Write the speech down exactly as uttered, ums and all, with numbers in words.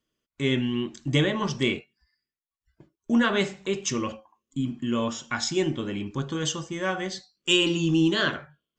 eh, debemos de, una vez hechos los, los asientos del impuesto de sociedades, eliminar